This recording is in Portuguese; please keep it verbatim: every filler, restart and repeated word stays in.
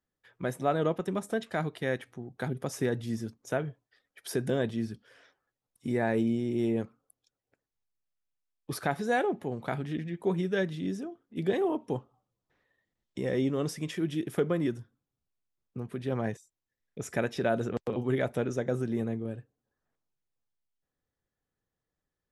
Mas lá na Europa tem bastante carro que é, tipo, carro de passeio a diesel, sabe? Tipo, sedã a diesel. E aí, os caras fizeram, pô, um carro de, de corrida a diesel e ganhou, pô. E aí, no ano seguinte, o di- foi banido. Não podia mais. Os caras tiraram, obrigatório usar gasolina agora.